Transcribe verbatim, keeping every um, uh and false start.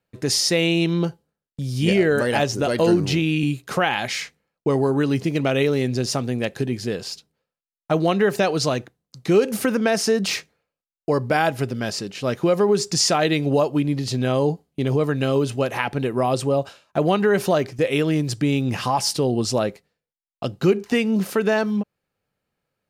the same year yeah, right as after, the right O G Crash, where we're really thinking about aliens as something that could exist. I wonder if that was like good for the message or bad for the message. Like whoever was deciding what we needed to know, you know, whoever knows what happened at Roswell. I wonder if like the aliens being hostile was like a good thing for them.